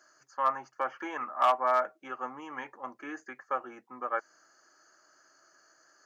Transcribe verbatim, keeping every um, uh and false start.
zwar nicht verstehen, aber ihre Mimik und Gestik verrieten bereits